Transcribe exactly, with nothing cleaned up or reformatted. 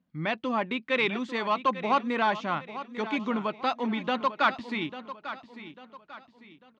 ਮੈਂ ਤੁਹਾਡੀ ਘਰੇਲੂ ਸੇਵਾ ਤੋਂ ਬਹੁਤ ਨਿਰਾਸ਼ ਹਾਂ ਕਿਉਂਕਿ ਗੁਣਵੱਤਾ ਉਮੀਦਾਂ ਤੋਂ ਘੱਟ ਸੀ।